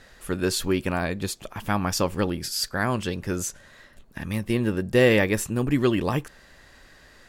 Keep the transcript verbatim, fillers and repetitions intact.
for this week, and I just I found myself really scrounging because, I mean, at the end of the day, I guess nobody really liked